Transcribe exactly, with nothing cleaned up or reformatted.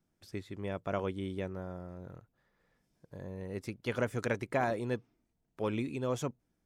στήσει μια παραγωγή για να... Ε, έτσι, και γραφειοκρατικά είναι, πολύ, είναι όσο